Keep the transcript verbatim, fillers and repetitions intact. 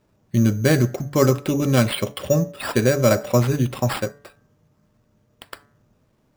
Une belle coupole octogonale sur trompe s'élève à la croisée du transept.